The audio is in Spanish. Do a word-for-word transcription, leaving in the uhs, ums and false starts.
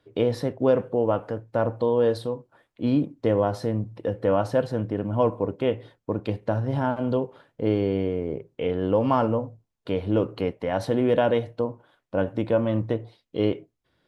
ese cuerpo va a captar todo eso y te va a, sent- te va a hacer sentir mejor. ¿Por qué? Porque estás dejando eh, el- lo malo, que es lo que te hace liberar esto prácticamente. eh,